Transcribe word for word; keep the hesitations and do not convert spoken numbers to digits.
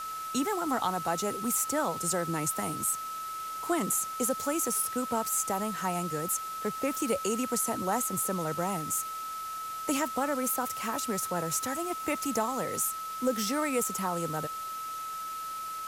Even when we're on a budget, we still deserve nice things. Quince is a place to scoop up stunning high-end goods for fifty to eighty percent less than similar brands. They have buttery soft cashmere sweaters starting at fifty dollars, luxurious Italian leather